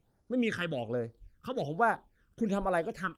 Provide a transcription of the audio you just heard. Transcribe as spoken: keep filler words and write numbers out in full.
ไม่มีใครบอกเลยเขาบอกผมว่าคุณทำอะไรก็ท